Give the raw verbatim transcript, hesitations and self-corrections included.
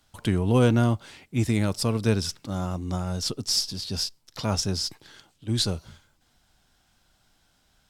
to your lawyer now. Anything outside of that is uh, nah, it's, it's it's just classed as looser.